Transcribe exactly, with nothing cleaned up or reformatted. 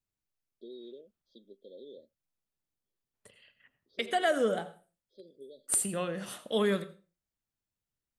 Yo diré sí que está la duda. ¿Ya la Está la jugás? duda. ¿Ya la jugás? Sí, obvio, obvio.